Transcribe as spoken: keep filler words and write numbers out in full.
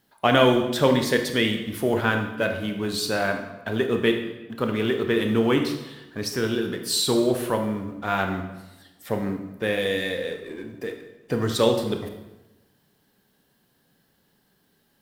I know Tony said to me beforehand that he was uh, a little bit, going to be a little bit annoyed, and he's still a little bit sore from um, from the, the the result and the